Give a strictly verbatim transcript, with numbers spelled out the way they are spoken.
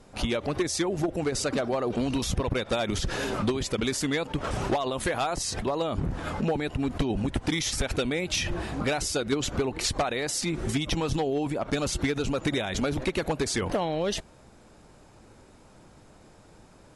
que aconteceu. Vou conversar aqui agora com um dos proprietários do estabelecimento, o Alan Ferraz. Do Alan, um momento muito, muito triste, certamente. Graças a Deus, pelo que se parece, vítimas não houve, apenas perdas materiais. Mas o que, que aconteceu? Então, hoje